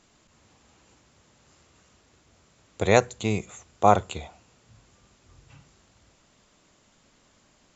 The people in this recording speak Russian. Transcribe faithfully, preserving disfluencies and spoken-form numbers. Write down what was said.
прятки в парке